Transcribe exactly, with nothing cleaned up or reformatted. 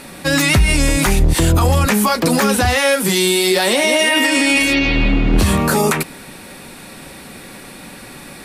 I wanna fuck the ones I envy, I envy.